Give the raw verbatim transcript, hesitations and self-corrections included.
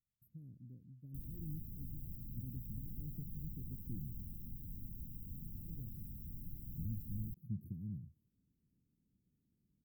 Ja, wir waren beide nicht verliebt, aber das war auch der Frankfurter Film. Also, eins war schon kleiner.